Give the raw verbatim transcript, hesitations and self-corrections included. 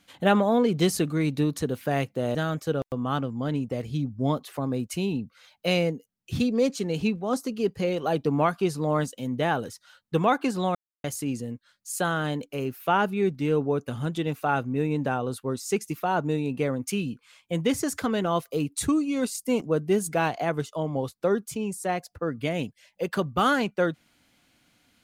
And I'm only disagree due to the fact that down to the amount of money that he wants from a team. And he mentioned it. He wants to get paid like DeMarcus Lawrence in Dallas. DeMarcus Lawrence last season signed a five-year deal worth one hundred five million dollars, worth sixty-five million dollars guaranteed. And this is coming off a two-year stint where this guy averaged almost thirteen sacks per game, a combined thirteen